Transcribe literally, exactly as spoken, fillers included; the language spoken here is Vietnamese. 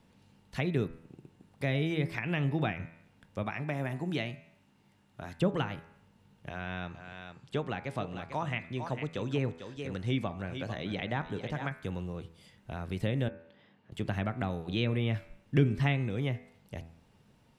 thấy được cái khả năng của bạn, và bạn bè bạn cũng vậy. À, chốt lại à, à, chốt lại cái phần là có hạt nhưng không có chỗ gieo. Thì mình hy vọng rằng có thể giải đáp được cái thắc mắc cho mọi người. À, vì thế nên chúng ta hãy bắt đầu gieo đi nha, đừng than nữa nha.